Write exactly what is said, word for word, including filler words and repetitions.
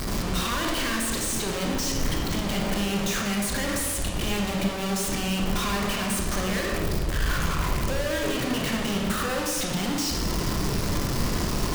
podcast student can get the transcripts and you can use the podcast player, or you can become a pro student